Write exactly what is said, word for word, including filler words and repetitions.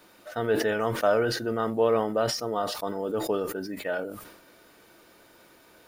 هم به تهران فرا رسید و من بارمو بستم و از خانواده خداحافظی کردم.